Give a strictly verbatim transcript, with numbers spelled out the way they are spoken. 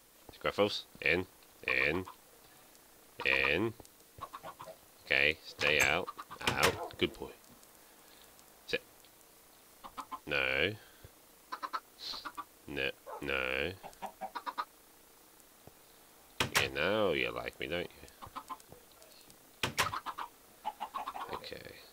Squirrels, in, in, in. Okay, stay out, out. Good boy. Sit. No. No, no. You know you like me, don't you? Okay,